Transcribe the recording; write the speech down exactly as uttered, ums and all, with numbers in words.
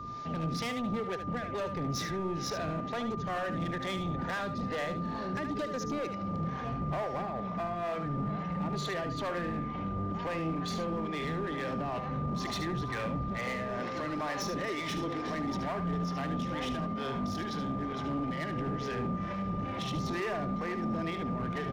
And I'm standing here with Brent Wilkins, who's uh, playing guitar and entertaining the crowd today. How'd you get this gig? Oh, wow. Um, honestly, I started playing solo in the area about six years ago, and a friend of mine said, hey, you should look at playing these markets. And I just reached out to Susan, who was one of the managers, and she said, yeah, play at the Dunedin market.